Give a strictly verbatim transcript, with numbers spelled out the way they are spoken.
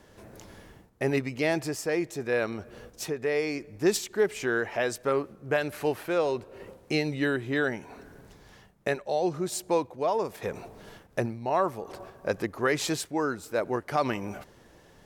And he began to say to them, today this scripture has been fulfilled in your hearing. And all who spoke well of him and marveled at the gracious words that were coming